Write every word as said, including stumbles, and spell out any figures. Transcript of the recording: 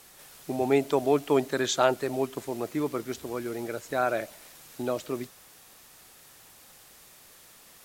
un momento molto interessante e molto formativo, per questo voglio ringraziare il nostro